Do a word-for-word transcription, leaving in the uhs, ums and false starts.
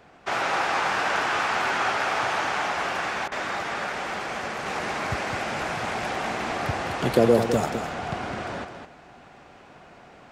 Un quart d'heure tard.